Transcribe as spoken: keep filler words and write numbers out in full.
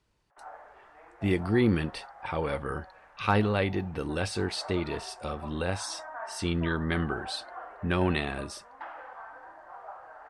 The agreement, however, highlighted the lesser status of less senior members, known as